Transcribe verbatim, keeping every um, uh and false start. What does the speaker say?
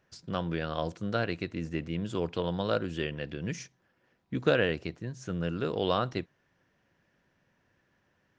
bu yana altında hareket izlediğimiz ortalamalar üzerine dönüş, yukarı hareketin sınırlı olağan tepki